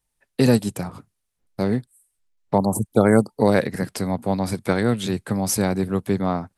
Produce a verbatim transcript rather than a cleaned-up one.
et la guitare. T'as vu? Pendant cette période, ouais, exactement. Pendant cette période, j'ai commencé à développer ma